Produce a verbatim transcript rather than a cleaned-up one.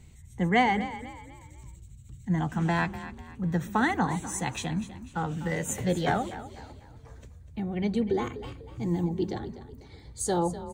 the red, and then I'll come back with the final section of this video, and we're gonna do black, and then we'll be done. So